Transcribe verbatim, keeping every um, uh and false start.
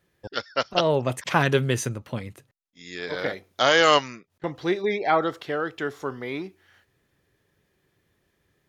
Oh, that's kind of missing the point. Yeah. Okay. I um completely out of character for me.